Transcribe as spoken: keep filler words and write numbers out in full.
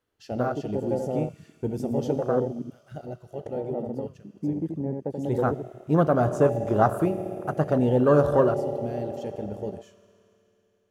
שנה של ליווי עסקי, ובסופו של דבר הלקוחות לא יגיעו לתוצאות שהם רוצים. סליחה, אם אתה מעצב גרפי, אתה כנראה לא יכול לעשות מאה אלף שקל בחודש.